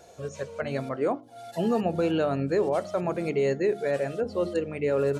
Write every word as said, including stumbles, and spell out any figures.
வந்து செட் பண்ணிக்க முடியும். உங்கள் மொபைலில் வந்து வாட்ஸ்அப் மட்டும் கிடையாது, வேறு எந்த சோசியல் மீடியாவில்